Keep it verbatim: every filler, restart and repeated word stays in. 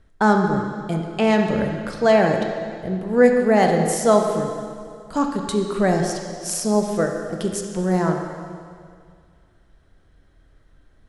umber and amber and claret and brick red and sulphur, cockatoo crest, sulphur against brown.